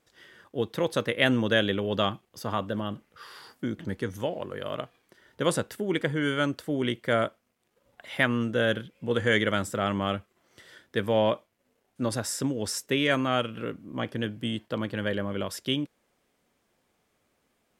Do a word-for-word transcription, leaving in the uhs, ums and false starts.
Och trots att det är en modell i låda så hade man sjukt mycket val att göra. Det var så här, två olika huvuden, två olika händer, både höger och vänsterarmar. Det var några så här små stenar man kunde byta, man kunde välja om man ville ha skink.